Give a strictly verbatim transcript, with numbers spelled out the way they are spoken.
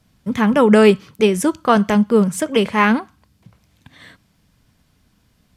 những tháng đầu đời để giúp con tăng cường sức đề kháng.